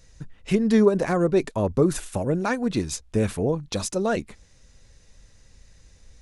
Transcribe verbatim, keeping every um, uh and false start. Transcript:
Hindu and Arabic are both foreign languages, therefore just alike.